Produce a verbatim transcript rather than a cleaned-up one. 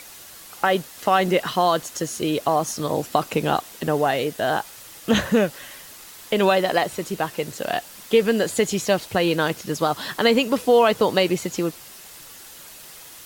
I find it hard to see Arsenal fucking up in a way that in a way that lets City back into it, given that City still have to play United as well. And I think before I thought maybe City would